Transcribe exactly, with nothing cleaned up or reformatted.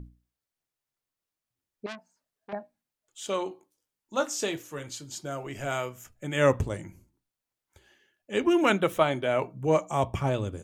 Yes. Yeah. So let's say, for instance, now we have an airplane. And we wanted to find out what our pilot